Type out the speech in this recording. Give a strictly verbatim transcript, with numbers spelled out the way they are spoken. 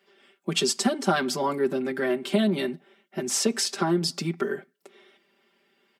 which is ten times longer than the Grand Canyon and six times deeper.